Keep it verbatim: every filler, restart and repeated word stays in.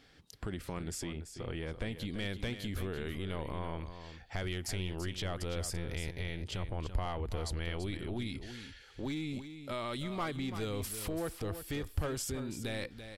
pretty fun to see. So yeah, thank you, man. Thank you for you know um having your team reach out to us and, and, and jump on the pod with us, man. We we we uh you might be the fourth or fifth person that